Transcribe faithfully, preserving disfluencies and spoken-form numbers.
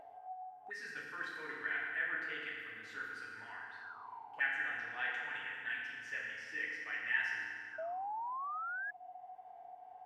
This is the first photograph ever taken from the surface of Mars, captured on July twentieth, nineteen seventy-six by NASA's